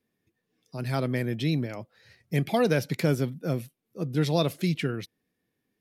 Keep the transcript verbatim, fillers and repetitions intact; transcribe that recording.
on how to manage email. And part of that's because of, of, of there's a lot of features